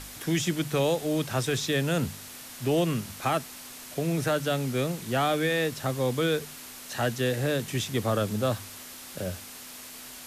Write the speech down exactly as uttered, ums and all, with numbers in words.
두 시부터 오후 다섯 시에는 논, 밭, 공사장 등 야외 작업을 자제해 주시기 바랍니다. 예.